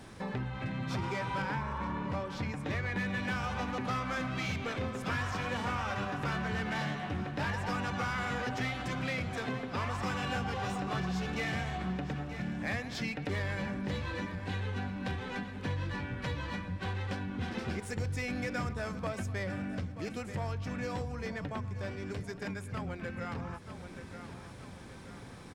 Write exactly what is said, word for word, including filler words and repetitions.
She get mad, cause she's living in the love of the common people. Smash through the heart of a family man. Daddy's gonna buy her a dream to cling to. Mama's gonna love her just as much as she can. And she can. It's a good thing you don't have bus fare. It would fall through the hole in your pocket and you lose it in the snow on the ground.